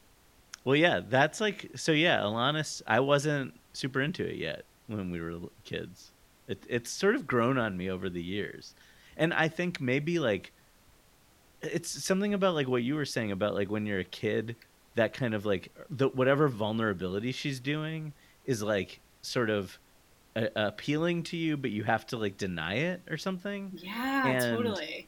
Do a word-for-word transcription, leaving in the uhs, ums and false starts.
Well, yeah, that's like so. Yeah, Alanis. I wasn't super into it yet when we were kids. It, it's sort of grown on me over the years, and I think maybe like it's something about like what you were saying about like when you're a kid, that kind of like the whatever vulnerability she's doing is like sort of a, appealing to you, but you have to like deny it or something. Yeah, and, totally.